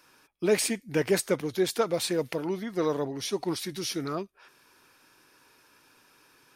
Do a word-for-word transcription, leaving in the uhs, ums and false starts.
L'èxit d'aquesta protesta va ser el preludi de la Revolució Constitucional.